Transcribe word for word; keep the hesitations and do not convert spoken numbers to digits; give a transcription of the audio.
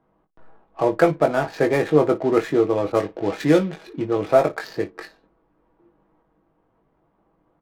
El campanar segueix la decoració de les arcuacions i dels arcs cecs.